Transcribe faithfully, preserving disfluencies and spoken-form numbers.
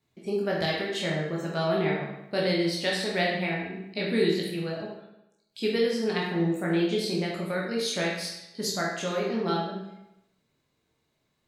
Think of a diapered cherub with a bow and arrow, but it is just a red herring, a ruse if you will. Cupid is an acronym for an agency that covertly strikes to spark joy and love